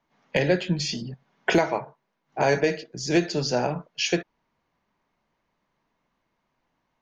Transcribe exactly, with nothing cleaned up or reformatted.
Elle a une fille, Klára, avec Svetozar Svetozar.